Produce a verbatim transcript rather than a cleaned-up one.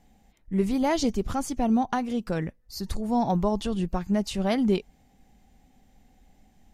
Le village était principalement agricole, se trouvant en bordure du parc naturel des